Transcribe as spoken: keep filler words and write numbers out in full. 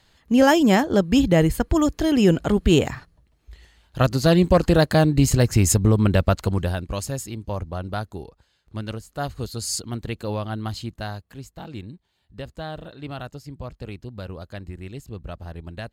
Nilainya lebih dari sepuluh triliun rupiah. Ratusan importir akan diseleksi sebelum mendapat kemudahan proses impor bahan baku. Menurut staf khusus Menteri Keuangan Masyita Kristalin, daftar lima ratus importir itu baru akan dirilis beberapa hari mendatang.